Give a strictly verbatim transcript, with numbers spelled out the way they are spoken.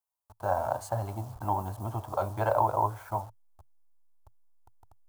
ده سهل جدا ونسبته تبقى كبيرة أوي أوي في الشغل.